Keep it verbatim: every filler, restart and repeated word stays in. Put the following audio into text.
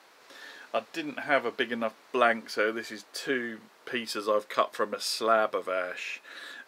I didn't have a big enough blank, so this is two pieces I've cut from a slab of ash.